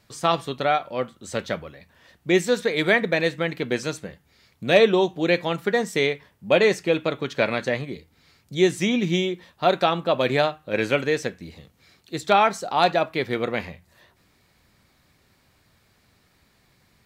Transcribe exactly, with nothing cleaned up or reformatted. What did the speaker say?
साफ सुथरा और सच्चा बोलें। बिजनेस में इवेंट मैनेजमेंट के बिजनेस में नए लोग पूरे कॉन्फिडेंस से बड़े स्केल पर कुछ करना चाहेंगे। ये जील ही हर काम का बढ़िया रिजल्ट दे सकती है। स्टार्स आज आपके फेवर में हैं।